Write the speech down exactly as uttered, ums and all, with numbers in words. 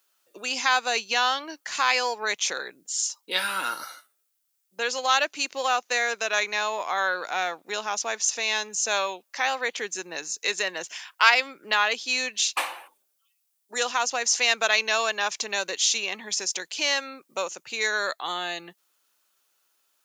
We have a young Kyle Richards. Yeah. There's a lot of people out there that I know are uh, Real Housewives fans, so Kyle Richards in this, is in this. I'm not a huge Real Housewives fan, but I know enough to know that she and her sister Kim both appear on